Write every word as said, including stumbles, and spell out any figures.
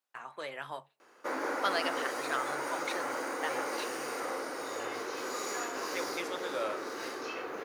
杂烩，然后放在一个盘子上，很丰盛的蛋白质。哎，我听说这个